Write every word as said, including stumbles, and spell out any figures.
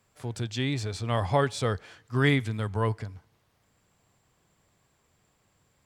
to Jesus, and our hearts are grieved and they're broken.